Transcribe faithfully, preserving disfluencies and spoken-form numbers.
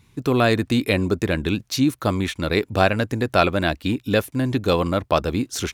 ആയിരത്തി തൊള്ളായിരത്തി എൺപത്തിരണ്ടിൽ ചീഫ് കമ്മീഷണറെ ഭരണത്തിന്റെ തലവനാക്കി ലഫ്റ്റനന്റ് ഗവർണർ പദവി സൃഷ്ടിച്ചു.